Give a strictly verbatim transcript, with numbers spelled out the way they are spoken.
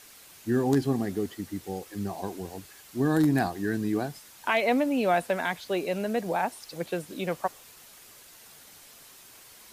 You're always one of my go-to people in the art world. Where are you now? You're in the U S? I am in the U S. I'm actually in the Midwest, which is, you know, probably